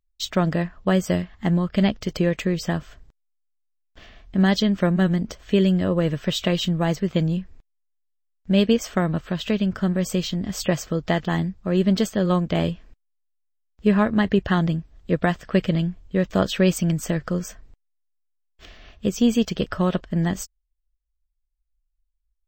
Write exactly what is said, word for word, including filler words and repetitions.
stronger, wiser, and more connected to your true self. Imagine for a moment feeling a wave of frustration rise within you. Maybe it's from a frustrating conversation, a stressful deadline, or even just a long day. Your heart might be pounding, your breath quickening, your thoughts racing in circles. It's easy to get caught up in that